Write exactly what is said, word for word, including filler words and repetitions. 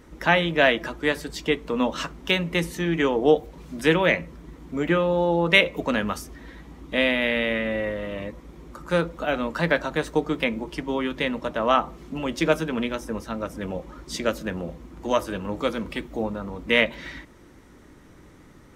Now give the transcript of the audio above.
海外格安チケットの発券手数料をゼロえん無料で行います。えー、あの海外格安航空券ご希望予定の方はもういちがつでもにがつでもさんがつでもしがつでもごがつでもろくがつでも結構なので、